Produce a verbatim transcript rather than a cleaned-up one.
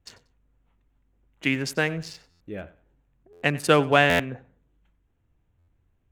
Jesus things. Yeah. And so when